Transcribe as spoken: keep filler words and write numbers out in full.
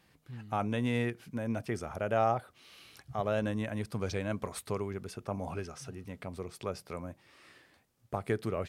Hmm. A není ne na těch zahradách, ale není ani v tom veřejném prostoru, že by se tam mohly zasadit někam zrostlé stromy. Pak je tu další